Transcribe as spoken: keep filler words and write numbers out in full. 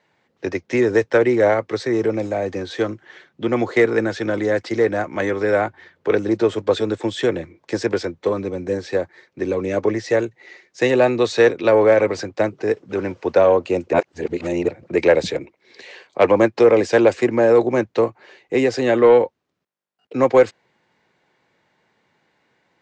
Detectives de esta brigada procedieron en la detención de una mujer de nacionalidad chilena mayor de edad por el delito de usurpación de funciones, quien se presentó en dependencia de la unidad policial, señalando ser la abogada representante de un imputado quien tenía declaración. Al momento de realizar la firma de documentos, ella señaló no poder